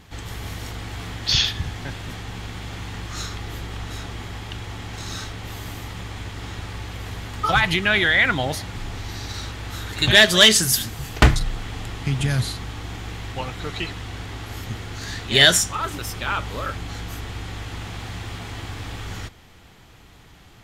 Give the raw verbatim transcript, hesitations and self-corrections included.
Glad you know your animals. Congratulations. Hey, Jess. Want a cookie? Yes. Why is the sky blurry?